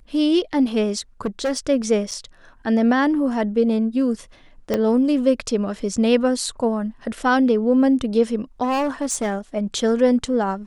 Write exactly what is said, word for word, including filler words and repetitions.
He and his could just exist, and the man who had been in youth the lonely victim of his neighbor's scorn had found a woman to give him all herself and children to love.